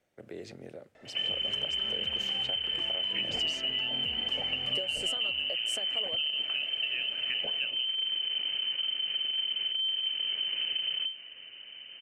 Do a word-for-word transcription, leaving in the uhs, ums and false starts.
biisi, mistä me soitan sitä sitten joskus sähkökitarakin messissä. Jos sä sanot, että sä et halua...